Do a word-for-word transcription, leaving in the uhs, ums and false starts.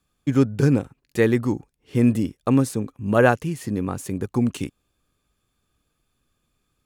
ꯑꯅꯤꯔꯨꯗꯙꯅ ꯇꯦꯂꯨꯒꯨ, ꯍꯤꯟꯗꯤ ꯑꯃꯁꯨꯡ ꯃꯔꯥꯊꯤ ꯁꯤꯅꯦꯃꯥꯁꯤꯡꯗ ꯀꯨꯝꯈꯤ꯫